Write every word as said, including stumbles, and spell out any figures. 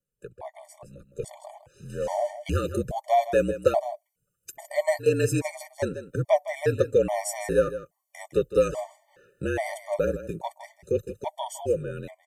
Joo, ihan kupaatteen, mutta ennen sitten hypättiin lentokoneeseen ja tota, näin lähdettiin kohti Suomea, niin